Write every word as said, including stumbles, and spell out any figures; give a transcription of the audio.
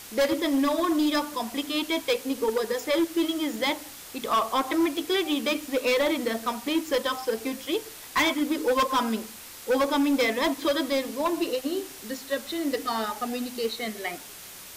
there is a no need of complicated technique over the self-healing is that it automatically detects the error in the complete set of circuitry and it will be overcoming overcoming the error so that there won't be any disruption in the communication line.